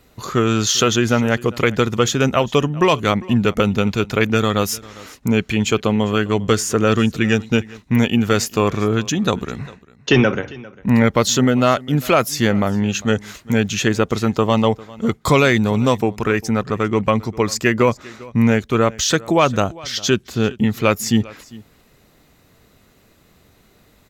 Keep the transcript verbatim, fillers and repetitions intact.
szerzej znany jako Trader dwadzieścia jeden, autor bloga Independent Trader oraz pięciotomowego bestselleru Inteligentny Inwestor. Dzień dobry. Dzień dobry. Patrzymy na inflację. Mieliśmy dzisiaj zaprezentowaną kolejną, nową projekcję Narodowego Banku Polskiego, która przekłada szczyt inflacji